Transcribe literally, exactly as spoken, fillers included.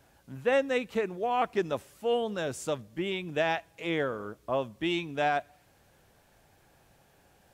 then they can walk in the fullness of being that heir, of being that